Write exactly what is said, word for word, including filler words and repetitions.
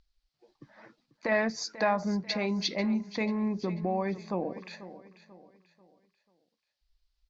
This doesn't change anything the boy thought.